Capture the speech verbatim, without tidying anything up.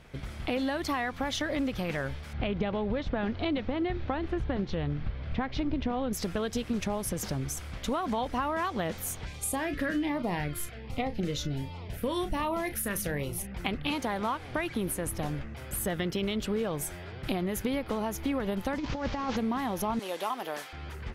a low tire pressure indicator, a double wishbone independent front suspension, traction control and stability control systems, twelve volt power outlets, side curtain airbags, air conditioning, full power accessories, an anti-lock braking system, seventeen inch wheels, and this vehicle has fewer than thirty-four thousand miles on the odometer.